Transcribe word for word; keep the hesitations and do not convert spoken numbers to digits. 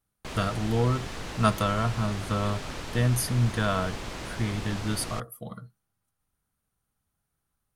that Lord Nataraja, the dancing god, created this art form.